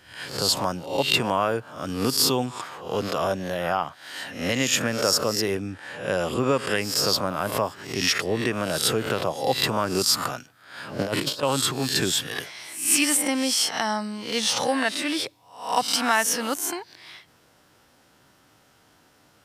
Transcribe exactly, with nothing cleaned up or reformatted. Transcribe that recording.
dass man optimal an Nutzung und an ja, Management das Ganze eben äh, rüberbringt, dass man einfach den Strom, den man erzeugt hat, auch optimal nutzen kann. Und da gibt es auch in Zukunft Hilfsmittel. Ziel ist nämlich, ähm, den Strom natürlich optimal zu nutzen.